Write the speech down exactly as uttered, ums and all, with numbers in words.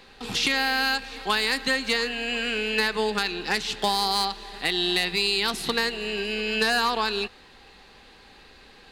ويتجنبها الأشقى الذي يصلى النار